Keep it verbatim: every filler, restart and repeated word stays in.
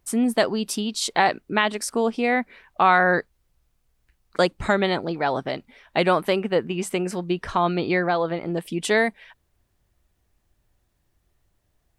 lessons that we teach at Magic School here are like permanently relevant. I don't think that these things will become irrelevant in the future.